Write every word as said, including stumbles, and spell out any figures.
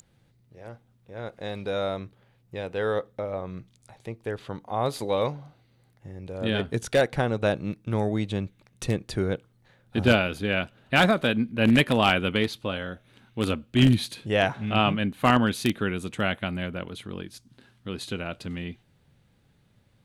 Yeah, yeah, and um, yeah, they're um, I think they're from Oslo, and uh, yeah. it's got kind of that Norwegian tint to it. It uh, does, yeah. And I thought that that Nikolai, the bass player, was a beast. Yeah. Mm-hmm. Um, and Farmer's Secret is a track on there that was really really stood out to me.